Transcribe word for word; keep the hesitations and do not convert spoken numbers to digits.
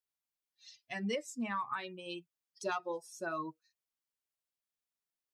And this now I made double, so